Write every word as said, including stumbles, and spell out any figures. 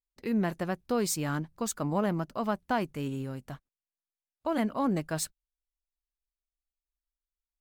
ymmärtävät toisiaan, koska molemmat ovat taiteilijoita. Olen onnekas,